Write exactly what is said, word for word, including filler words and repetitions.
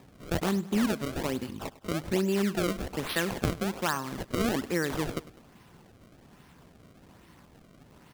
The unbeatable plating from premium goods to show-stopping flowers and irresistible.